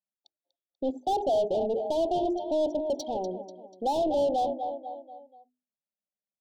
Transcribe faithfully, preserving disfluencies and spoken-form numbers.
He settled in the southernmost part of the town, now known as